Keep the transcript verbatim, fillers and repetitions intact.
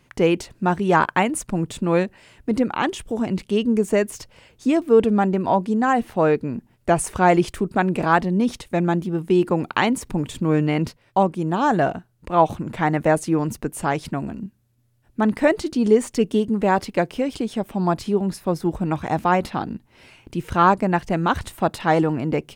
Update Maria eins Punkt null mit dem Anspruch entgegengesetzt, hier würde man dem Original folgen. Das freilich tut man gerade nicht, wenn man die Bewegung eins Punkt null nennt. Originale brauchen keine Versionsbezeichnungen. Man könnte die Liste gegenwärtiger kirchlicher Formatierungsversuche noch erweitern. Die Frage nach der Machtverteilung in der